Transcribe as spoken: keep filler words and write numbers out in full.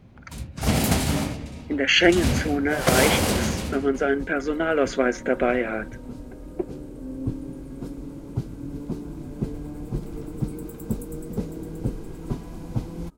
In der Schengen-Zone reicht es, wenn man seinen Personalausweis dabei hat.